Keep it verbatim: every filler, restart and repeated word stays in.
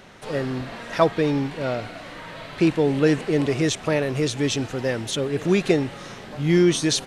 and helping uh, people live into his plan and his vision for them. So if we can use this